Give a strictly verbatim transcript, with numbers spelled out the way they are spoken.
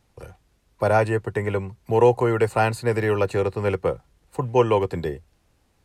പരാജയപ്പെട്ടെങ്കിലും മൊറോക്കോയുടെ ഫ്രാൻസിനെതിരെയുള്ള ചെറുത്തുനിൽപ്പ് football ലോകത്തിന്റെ